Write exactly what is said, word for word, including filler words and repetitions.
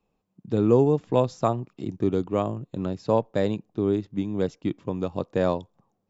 the lower floor sunk into the ground and I saw panicked tourist being rescued from the hotel